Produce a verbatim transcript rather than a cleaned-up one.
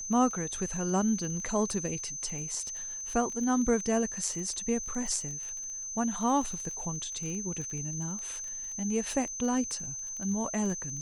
Margaret, with her London cultivated taste, felt the number of delicacies to be oppressive. One half of the quantity would have been enough, and the effect lighter and more elegant.